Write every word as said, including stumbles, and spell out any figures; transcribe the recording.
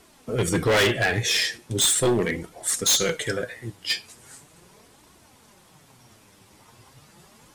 of the grey ash was falling off the circular edge.